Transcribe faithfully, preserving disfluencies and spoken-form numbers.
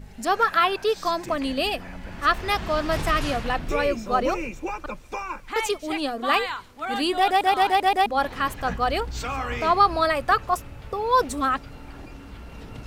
जब आईटी कम्पनीले आफ्ना कर्मचारीहरूलाई प्रयोग गर्यो पछि उनीहरूलाई हृदय बर्खास्त गर्यो तब मलाई त कस्तो झ्वाक